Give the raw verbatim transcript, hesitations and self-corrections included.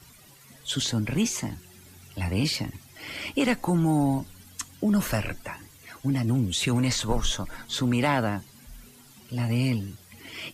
Su sonrisa, la de ella, era como una oferta, un anuncio, un esbozo. Su mirada, la de él,